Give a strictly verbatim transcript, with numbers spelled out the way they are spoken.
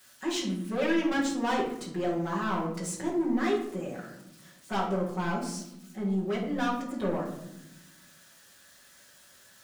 I should very much like to be allowed to spend the night there, thought Little Klaus, and he went and knocked at the door.